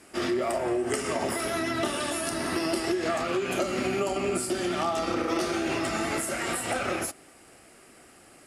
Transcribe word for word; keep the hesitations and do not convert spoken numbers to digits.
Die Augen offen, wir halten uns den Arm, sechs Herz.